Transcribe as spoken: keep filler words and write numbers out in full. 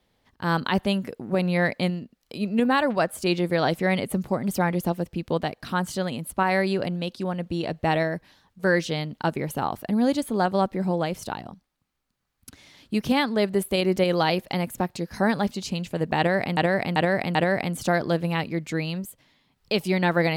Um, I think when you're in, no matter what stage of your life you're in, it's important to surround yourself with people that constantly inspire you and make you want to be a better version of yourself and really just level up your whole lifestyle. You can't live this day-to-day life and expect your current life to change for the better and better and better and better and start living out your dreams if you're never going to